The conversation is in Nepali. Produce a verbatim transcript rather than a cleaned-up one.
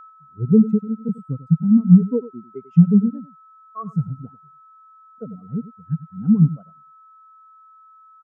भोजन क्षेत्रको स्वच्छतामा भएको उपेक्षा देखेर असहज लाग्यो र मलाई त्यहाँ खान मन परेन।